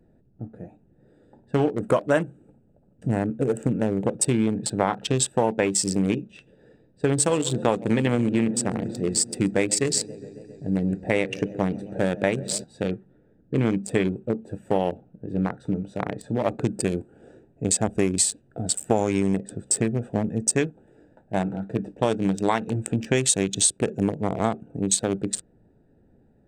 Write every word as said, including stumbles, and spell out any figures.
Okay, so what we've got then, um, at the front there we've got two units of archers, four bases in each. So in Soldiers of God, the minimum unit size is two bases, and then you pay extra points per base. So minimum two, up to four is a maximum size. So what I could do is have these as four units of two if I wanted to. Um, I could deploy them as light infantry, so you just split them up like that, and you just have a big...